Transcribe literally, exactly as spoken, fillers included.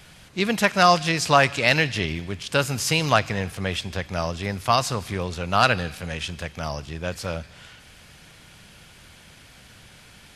Even technologies like energy, which doesn't seem like an information technology, and fossil fuels are not an information technology. That's a